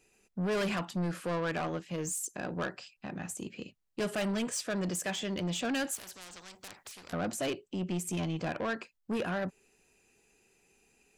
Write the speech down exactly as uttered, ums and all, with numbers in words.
really helped move forward all of his uh, work at Mass C E P. You'll find links from the discussion in the show notes, as well as a link back to our website, e b c n e dot org. We are